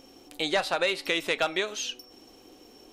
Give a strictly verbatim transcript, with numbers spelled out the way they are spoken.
Y ya sabéis que hice cambios